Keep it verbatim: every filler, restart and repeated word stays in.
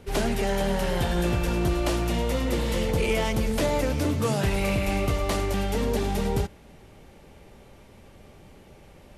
Только я не верю другой.